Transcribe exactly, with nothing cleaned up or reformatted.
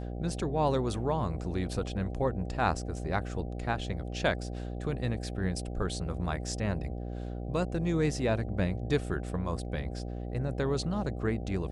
Mister Waller was wrong to leave such an important task as the actual cashing of checks to an inexperienced person of Mike's standing. But the New Asiatic Bank differed from most banks in that there was not a great deal of